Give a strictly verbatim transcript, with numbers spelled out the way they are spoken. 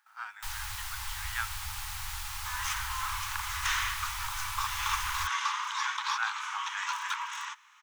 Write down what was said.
อ่านหนังสือพิมพ์มันมีหรือยังเรื่องพลาดข่าวใหญ่